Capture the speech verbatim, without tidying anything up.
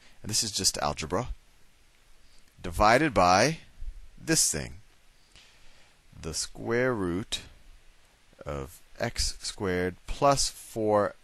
and this is just algebra, divided by this thing, the square root of x squared plus four